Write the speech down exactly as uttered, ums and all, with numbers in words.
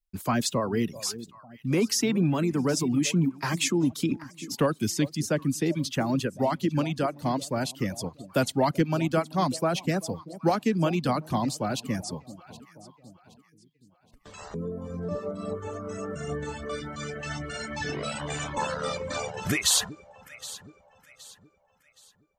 and five-star ratings. Make saving money the resolution you actually keep. Start the sixty-second savings challenge at rocketmoney.com slash cancel. That's rocketmoney.com slash cancel. rocketmoney.com slash cancel. This